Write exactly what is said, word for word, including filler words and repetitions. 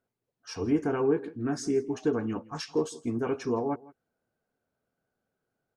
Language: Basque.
Sobietar hauek naziek uste baino askoz indartsuagoak ziren.